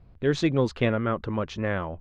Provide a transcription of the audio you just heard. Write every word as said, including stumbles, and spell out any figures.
Their signals can't amount to much now.